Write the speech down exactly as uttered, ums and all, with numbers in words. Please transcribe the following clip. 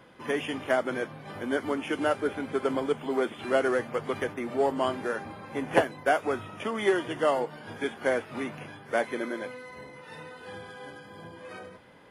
cabinet, and that one should not listen to the mellifluous rhetoric, but look at the warmonger intent. That was two years ago this past week. Back in a minute.